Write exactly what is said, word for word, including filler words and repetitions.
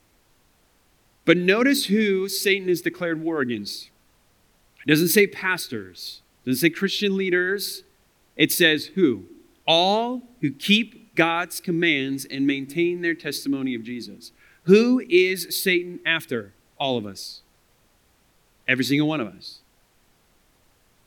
But notice who Satan has declared war against. It doesn't say pastors. It doesn't say Christian leaders. It says who? All who keep God's commands and maintain their testimony of Jesus. Who is Satan after? All of us. Every single one of us.